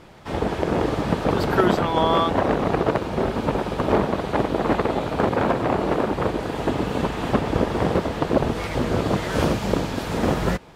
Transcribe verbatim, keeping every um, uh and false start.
Just cruising along.